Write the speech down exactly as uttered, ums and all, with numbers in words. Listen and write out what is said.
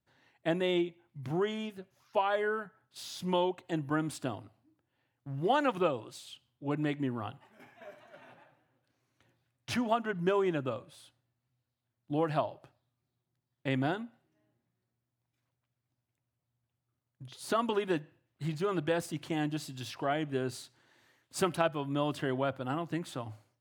and they breathe fire, smoke, and brimstone. One of those would make me run. two hundred million of those. Lord help. Amen? Some believe that he's doing the best he can just to describe this, some type of military weapon. I don't think so.